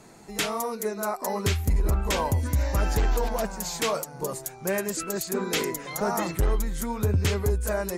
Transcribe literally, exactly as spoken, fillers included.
Young and I only feed across. My chick don't watch the short bus, man, especially. Cause these girls be drooling every time they